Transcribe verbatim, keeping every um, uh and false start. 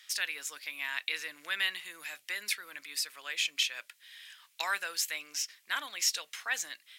study is looking at is in women who have been through an abusive relationship. Are those things not only still present,